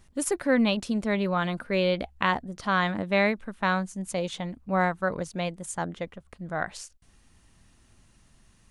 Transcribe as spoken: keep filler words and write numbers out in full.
This occurred in eighteen thirty-one and created, at the time, a very profound sensation wherever it was made the subject of converse.